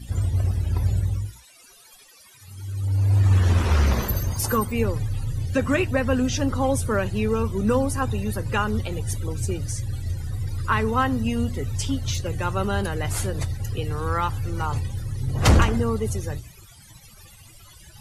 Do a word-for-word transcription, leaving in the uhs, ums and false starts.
Scorpio, the Great Revolution calls for a hero who knows how to use a gun and explosives. I want you to teach the government a lesson in rough love. I know this is a